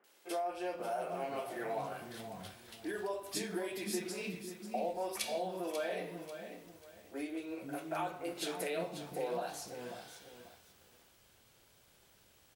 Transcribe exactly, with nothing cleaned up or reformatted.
Raja, but I don't know if you're gonna want it. You're both two grade two sixty, almost all of the way, leaving about an inch of tail or less.